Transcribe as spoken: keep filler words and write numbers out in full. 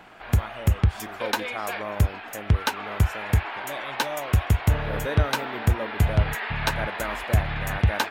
my head. Jacoby, Tyrone, Pendleton, you know what I'm saying? Letting go. Yo, they don't hit me below the belt. I gotta bounce back, man. I gotta